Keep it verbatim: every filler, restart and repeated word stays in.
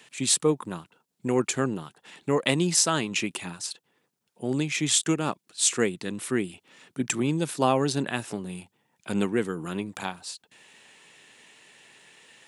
She spoke not, nor turned not, nor any sign she cast. Only she stood up, straight and free, between the flowers and Athelney, and the river running past.